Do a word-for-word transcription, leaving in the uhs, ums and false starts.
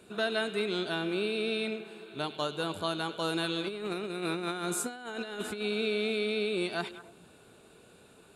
البلد الأمين لقد خلقنا الإنسان في أحسن